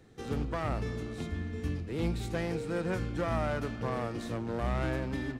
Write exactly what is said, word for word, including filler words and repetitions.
and bonds, the ink stains that have dried upon some line.